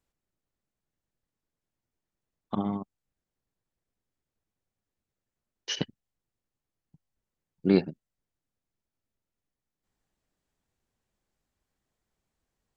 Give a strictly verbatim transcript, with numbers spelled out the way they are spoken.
啊，天，厉害！